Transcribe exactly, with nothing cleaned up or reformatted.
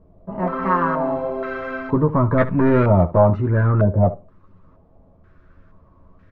คุณผู้ฟังครับเมื่อตอนที่แล้วนะครับ